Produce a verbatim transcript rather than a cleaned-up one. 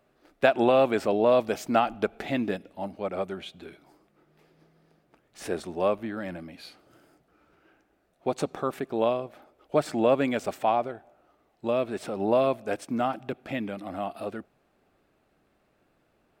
That love is a love that's not dependent on what others do. It says, love your enemies. What's a perfect love? What's loving as a father? Love, it's a love that's not dependent on how other